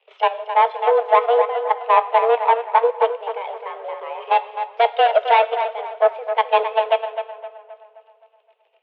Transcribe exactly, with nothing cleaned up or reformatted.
Israel को ज़ाहिर करने और बम फेंकने का इल्जाम लगाया है, जबकि इजरायली डिफेंस फोर्सेस का कहना है कि